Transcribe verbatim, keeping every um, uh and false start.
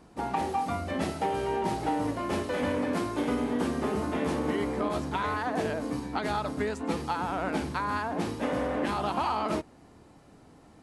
Because I, I got a fist of iron and I got a heart of